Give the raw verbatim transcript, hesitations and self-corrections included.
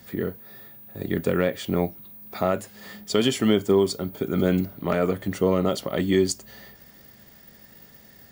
for your, uh, your directional pad. So I just removed those and put them in my other controller, and that's what I used.